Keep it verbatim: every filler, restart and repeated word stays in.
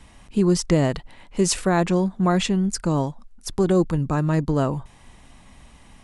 He was dead, his fragile Martian skull split open by my blow.